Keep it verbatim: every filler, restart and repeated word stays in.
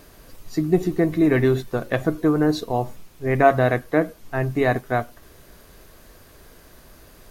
Significantly reduced the effectiveness of radar-directed anti-aircraft.